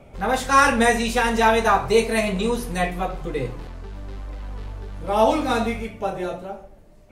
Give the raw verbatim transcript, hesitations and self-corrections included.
नमस्कार, मैं जीशान जावेद, आप देख रहे हैं news network today. Rahul Gandhi की पदयात्रा